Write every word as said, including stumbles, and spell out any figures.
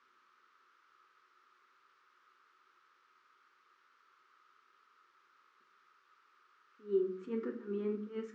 Y siento también que es